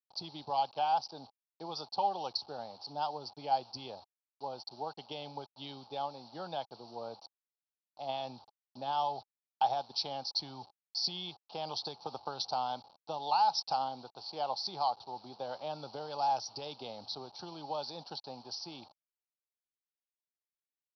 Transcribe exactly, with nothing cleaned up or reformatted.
T V broadcast, and it was a total experience, and that was the idea, was to work a game with you down in your neck of the woods. And now I had the chance to see Candlestick for the first time, the last time that the Seattle Seahawks will be there, and the very last day game. So it truly was interesting to see